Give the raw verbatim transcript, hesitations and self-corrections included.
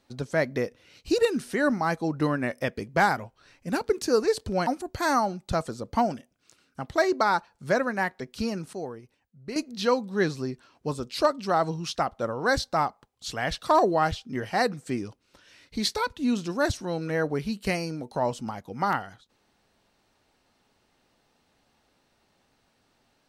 is the fact that he didn't fear Michael during their epic battle, and up until this point, pound for pound, toughest opponent. Now, played by veteran actor Ken Foree, Big Joe Grizzly was a truck driver who stopped at a rest stop slash car wash near Haddonfield. He stopped to use the restroom there where he came across Michael Myers.